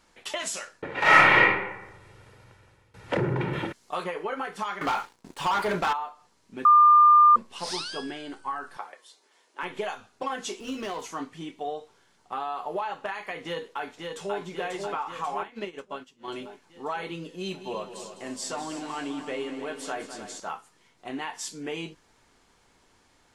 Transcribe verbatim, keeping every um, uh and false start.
Kiss her! Okay, what am I talking about? I'm talking about public domain archives. I get a bunch of emails from people. Uh, a while back I did I did told I you guys did, about how I made a bunch of money writing ebooks and selling them on eBay and websites and stuff. And that's made